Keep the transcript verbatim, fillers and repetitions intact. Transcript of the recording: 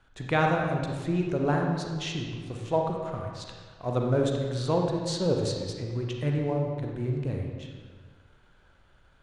To gather and to feed the lambs and sheep of the flock of Christ are the most exalted services in which anyone can be engaged.